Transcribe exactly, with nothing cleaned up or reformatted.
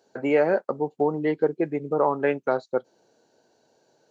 दिया है, अब वो फ़ोन लेकर के दिन भर ऑनलाइन क्लास कर